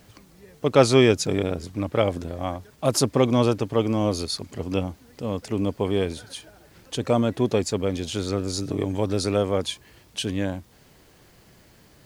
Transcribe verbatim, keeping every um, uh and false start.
Pokazuje, co jest, naprawdę. A, a co prognozy, to prognozy są, prawda? To trudno powiedzieć. Czekamy tutaj, co będzie, czy zdecydują wodę zlewać, czy nie.